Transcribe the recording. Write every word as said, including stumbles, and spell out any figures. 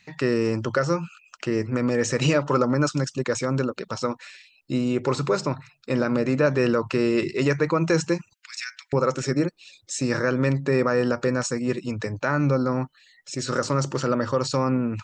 que en tu caso, que me merecería por lo menos una explicación de lo que pasó. Y por supuesto, en la medida de lo que ella te conteste, pues ya tú podrás decidir si realmente vale la pena seguir intentándolo, si sus razones pues a lo mejor son